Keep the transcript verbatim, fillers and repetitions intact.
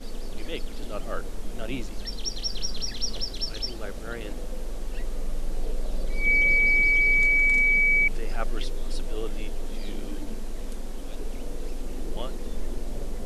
you make, which is not hard, not easy. Finding librarian, they have a responsibility to